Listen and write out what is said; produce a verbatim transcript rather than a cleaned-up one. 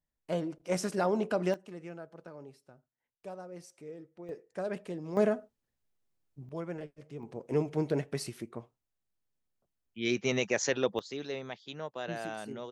El- esa es la única habilidad que le dieron al protagonista. Cada vez que él puede, cada vez que él muera, vuelve en el tiempo, en un punto en específico. Y ahí tiene que hacer lo posible, me imagino, Sí, sí, para no, sí.